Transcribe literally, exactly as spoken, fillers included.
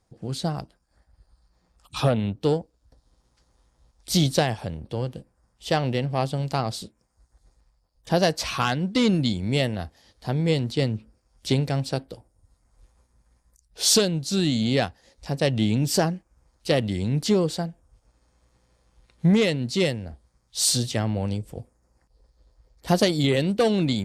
菩萨的很多记载很多的，像莲花生大师，他在禅定里面呢、啊，他面见金刚萨埵，甚至于啊，他在灵山，在灵鷲山面见呢、啊、释迦牟尼佛，他在岩洞里